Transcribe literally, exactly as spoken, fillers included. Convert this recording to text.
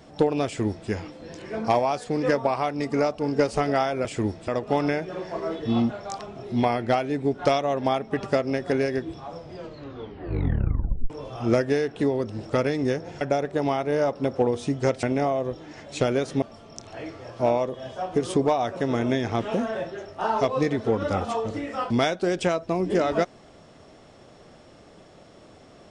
तोड़ना शुरू किया। आवाज़ सुन के बाहर निकला तो उनके संग आए शुरू। लड़कों ने गाली गुप्तार और मारपीट करने के लिए लगे कि वो करेंगे। डर के मारे अपने पड़ोसी घर चलने और शैलेश और फिर सुबह आके मैंने यहाँ पे अपनी रिपोर्ट दर्ज करी। मैं तो ये चाहता हूँ कि अगर